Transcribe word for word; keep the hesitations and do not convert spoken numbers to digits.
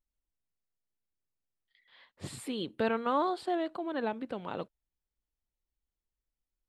Sí, pero no se ve como en el ámbito malo.